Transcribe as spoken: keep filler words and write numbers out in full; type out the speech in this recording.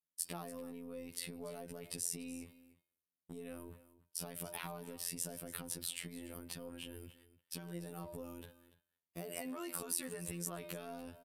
style anyway to what I'd like to see, you know, sci-fi, how I'd like to see sci-fi concepts treated on television, certainly than Upload. And, and really closer than things like, uh,